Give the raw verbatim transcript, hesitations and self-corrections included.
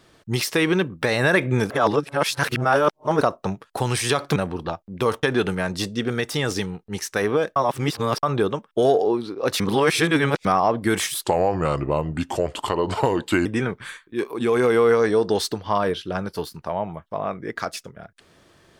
Mixtape'ini beğenerek dinledim. Aldık yavaşlar gibi merhaba kattım. Konuşacaktım ne burada. Dörtte diyordum yani ciddi bir metin yazayım mixtape'e. Allah mixtape'e diyordum. O açayım. Loşu dedim. Abi görüşürüz. Tamam yani ben bir Kont Karadağ okey. Değilim. Yo yo yo yo yo dostum hayır lanet olsun tamam mı falan diye kaçtım yani.